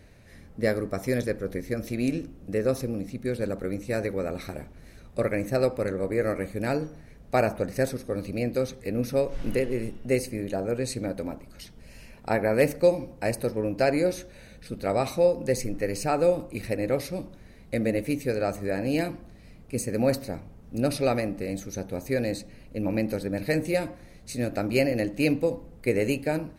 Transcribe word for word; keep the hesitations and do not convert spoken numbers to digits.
de agrupaciones de protección civil de doce municipios de la provincia de Guadalajara, organizado por el Gobierno regional para actualizar sus conocimientos en uso de desfibriladores semiautomáticos. Agradezco a estos voluntarios su trabajo desinteresado y generoso en beneficio de la ciudadanía, que se demuestra no solamente en sus actuaciones en momentos de emergencia, sino también en el tiempo que dedican